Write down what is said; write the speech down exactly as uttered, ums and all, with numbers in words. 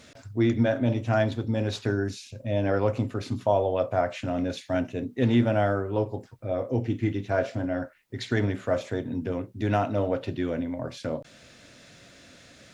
We've met many times with ministers and are looking for some follow-up action on this front. And, and even our local uh, O P P detachment are extremely frustrated and don't do not know what to do anymore. So